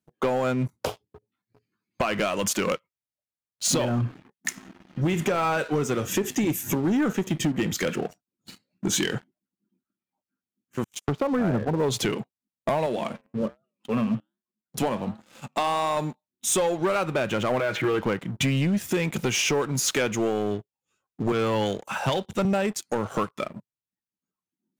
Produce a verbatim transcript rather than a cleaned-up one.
going. By God, let's do it. So, yeah. We've got, what is it, a fifty-three or fifty-two game schedule this year? For, for some reason, right. One of those two. I don't know why. What? It's one of them. It's one of them. Um, so, right out of the bat, Josh, I want to ask you really quick. Do you think the shortened schedule will help the Knights or hurt them?